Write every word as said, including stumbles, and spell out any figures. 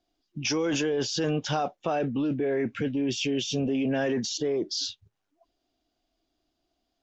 Georgia is in top five blueberry producers in the United States.